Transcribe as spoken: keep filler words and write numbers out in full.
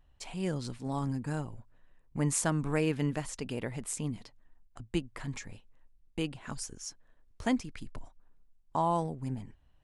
Tales of long ago, when some brave investigator had seen it. A big country, big houses, plenty people, all women.